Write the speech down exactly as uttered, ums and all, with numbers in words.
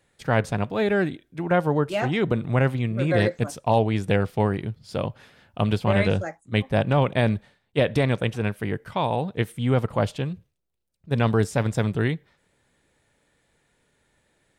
Scribe sign up later, whatever works yep. for you, but whenever you need it, flexible. It's always there for you. So I um, just wanted very to flexible. Make that note. And yeah, Daniel, thanks again for your call. If you have a question, the number is seven seven three